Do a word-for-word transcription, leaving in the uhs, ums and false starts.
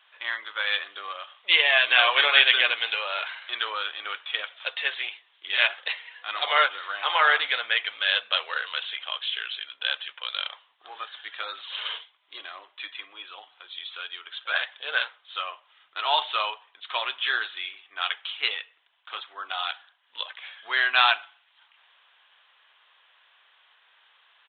Aaron Gouveia into a... Yeah, no, know, we don't need to get him into a... Into a into a tiff. A tizzy. Yeah. yeah. I don't I'm, ar- I'm already going to make him mad by wearing my Seahawks jersey to Dad two point oh. Well, that's because, you know, two-team weasel, as you said you would expect. Yeah, you know. So, and also, it's called a jersey, not a kit, because we're not... Look. We're not...